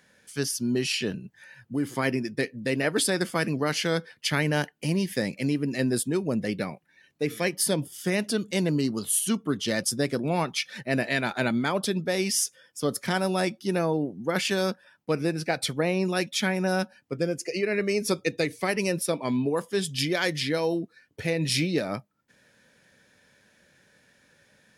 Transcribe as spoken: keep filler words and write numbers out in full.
mission. We're fighting. They, they never say they're fighting Russia, China, anything. And even in this new one, they don't. They fight some phantom enemy with super jets that they could launch and a, and a, and a mountain base. So it's kind of like, you know, Russia, but then it's got terrain like China. But then it's, you know what I mean? So it, they're fighting in some amorphous G I. Joe Pangea.